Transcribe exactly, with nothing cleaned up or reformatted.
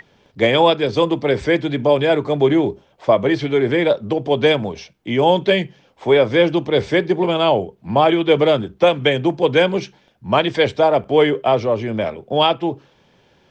Ganhou a adesão do prefeito de Balneário Camboriú, Fabrício de Oliveira, do Podemos. E ontem foi a vez do prefeito de Blumenau, Mário Debrandi, também do Podemos, manifestar apoio a Jorginho Melo. Um ato